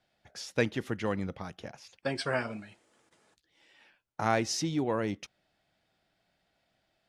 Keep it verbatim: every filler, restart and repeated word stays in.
Thank you for joining the podcast. Thanks for having me. I see you are a